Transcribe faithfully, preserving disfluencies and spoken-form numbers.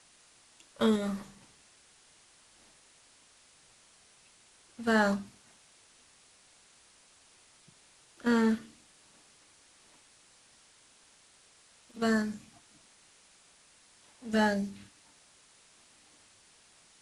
Ờ, vâng. À, vâng, vâng,